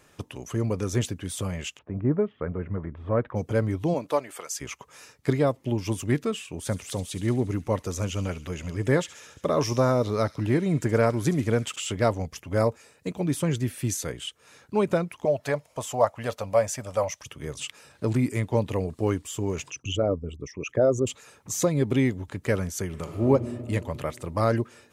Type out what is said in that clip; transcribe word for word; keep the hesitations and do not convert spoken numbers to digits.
Foi uma das instituições distinguidas em dois mil e dezoito com o prémio Dom António Francisco. Criado pelos jesuítas, o Centro São Cirilo abriu portas em janeiro de dois mil e dez para ajudar a acolher e integrar os imigrantes que chegavam a Portugal em condições difíceis. No entanto, com o tempo passou a acolher também cidadãos portugueses. Ali encontram apoio pessoas despejadas das suas casas, sem abrigo que querem sair da rua e encontrar trabalho,